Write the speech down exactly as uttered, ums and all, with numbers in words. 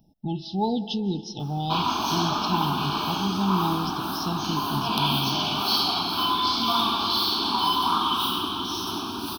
When four Druids arrived in the town, everyone knows that something is going on.